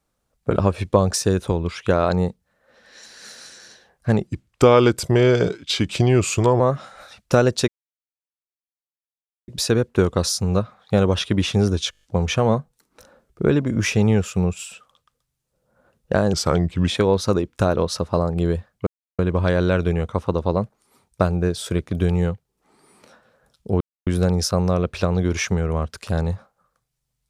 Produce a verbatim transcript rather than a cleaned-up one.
Böyle hafif bir anksiyete olur. Yani hani iptal etmeye çekiniyorsun ama iptal edecek bir sebep de yok aslında. Yani başka bir işiniz de çıkmamış ama böyle bir üşeniyorsunuz. Yani sanki bir şey olsa da iptal olsa falan gibi. Böyle bir hayaller dönüyor kafada falan. Bende sürekli dönüyor. O yüzden insanlarla planlı görüşmüyorum artık yani.